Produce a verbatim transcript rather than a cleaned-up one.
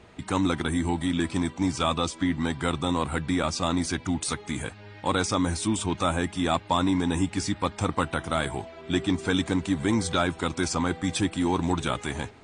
कम लग रही होगी, लेकिन इतनी ज्यादा स्पीड में गर्दन और हड्डी आसानी से टूट सकती है और ऐसा महसूस होता है कि आप पानी में नहीं किसी पत्थर पर टकराए हो। लेकिन फेलिकन की विंग्स डाइव करते समय पीछे की ओर मुड़ जाते हैं